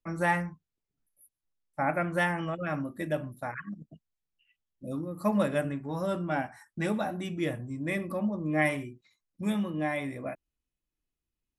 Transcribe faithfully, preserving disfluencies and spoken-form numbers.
Tam Giang. Phá Tam Giang nó là một cái đầm phá. Nếu không phải gần thành phố Hơn, mà nếu bạn đi biển thì nên có một ngày, nguyên một ngày để bạn